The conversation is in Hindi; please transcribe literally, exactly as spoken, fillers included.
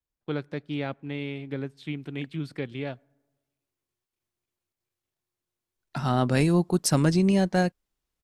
को लगता है कि आपने गलत स्ट्रीम तो नहीं चूज कर लिया। हाँ भाई, वो कुछ समझ ही नहीं आता